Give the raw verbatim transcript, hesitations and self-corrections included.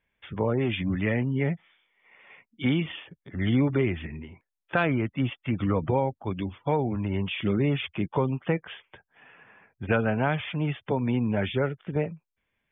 svoje življenje iz ljubezni. Ta je tisti globoko duhovni in človeški kontekst za današnji spomin na žrtve,